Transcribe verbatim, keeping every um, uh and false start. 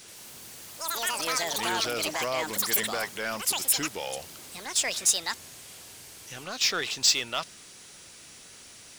Muse has a problem, has getting, a problem back getting back down to the two ball. Yeah, I'm not sure he can see enough. Yeah, I'm not sure he can see enough.